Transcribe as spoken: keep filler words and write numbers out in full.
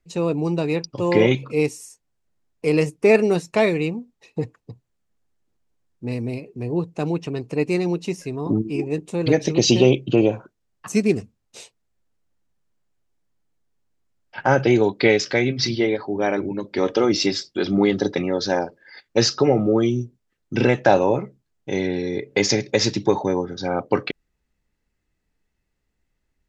hecho, en mundo Ok, abierto es el eterno Skyrim. Me, me, me gusta mucho, me entretiene muchísimo. Y mm, dentro de los fíjate que sí, ya, shooters, ya, ya. sí, dime. Ah, te digo que Skyrim sí llegué a jugar alguno que otro y sí es, es muy entretenido, o sea, es como muy retador eh, ese, ese tipo de juegos, o sea, porque